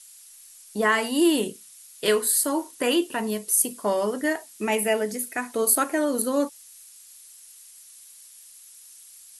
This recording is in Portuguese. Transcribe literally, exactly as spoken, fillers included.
E aí, eu soltei pra minha psicóloga, mas ela descartou, só que ela usou